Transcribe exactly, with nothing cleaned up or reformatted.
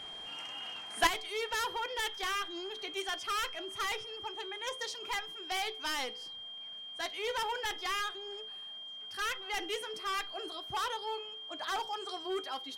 Seit über hundert Jahren steht dieser Tag im Zeichen von feministischen Kämpfen weltweit. Seit über hundert Jahren tragen wir an diesem Tag unsere Forderungen und auch unsere Wut auf die